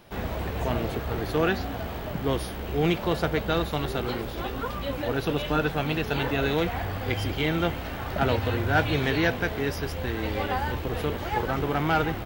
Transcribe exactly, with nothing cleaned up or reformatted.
con los supervisores. Los únicos afectados son los alumnos. Por eso los padres de familia están el día de hoy exigiendo a la autoridad inmediata, que es este el profesor Orlando Bramarde,